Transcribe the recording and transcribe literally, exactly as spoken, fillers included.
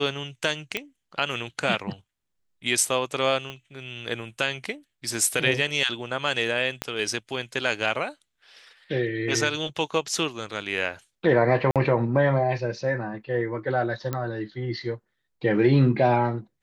en un tanque, ah, no, en un carro, y esta otra va en un, en, en un tanque y se Sí, estrellan y de alguna manera dentro de ese puente la agarra. Es sí. algo un poco absurdo en realidad. Sí, le han hecho muchos memes a esa escena, es que igual que la, la escena del edificio, que brincan.